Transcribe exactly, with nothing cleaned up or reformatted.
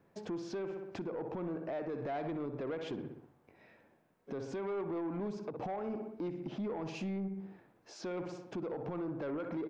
to serve to the opponent at the diagonal direction. The server will lose a point if he or she serves to the opponent directly